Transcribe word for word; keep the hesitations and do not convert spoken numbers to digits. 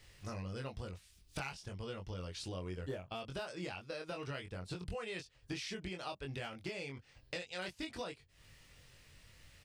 I don't know. They don't play at a fast tempo. They don't play like slow either. Yeah. Uh, but that, yeah, th- that'll drag it down. So the point is, this should be an up and down game, and, and I think like